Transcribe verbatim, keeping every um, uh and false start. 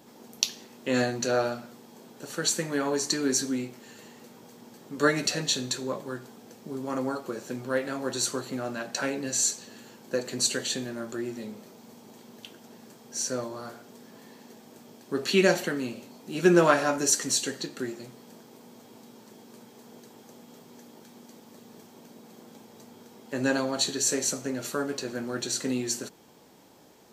And uh, the first thing we always do is we bring attention to what we're, we want to work with. And right now we're just working on that tightness, that constriction in our breathing. So uh, repeat after me. Even though I have this constricted breathing, and then I want you to say something affirmative, and we're just going to use the